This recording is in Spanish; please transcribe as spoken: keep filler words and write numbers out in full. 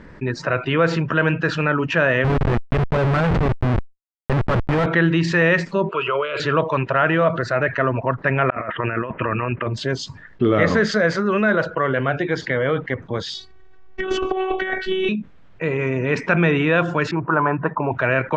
administrativa simplemente es una lucha de ego. Además, el partido que él dice esto, pues yo voy a decir lo contrario, a pesar de que a lo mejor tenga la razón el otro, ¿no? Entonces, claro. esa, es, esa es una de las problemáticas que veo y que pues yo supongo que aquí eh, esta medida fue simplemente como querer